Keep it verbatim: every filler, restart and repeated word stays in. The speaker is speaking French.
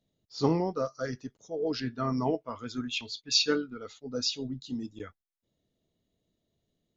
Son mandat a été prorogé d'un an par résolution spéciale de la Fondation Wikimedia.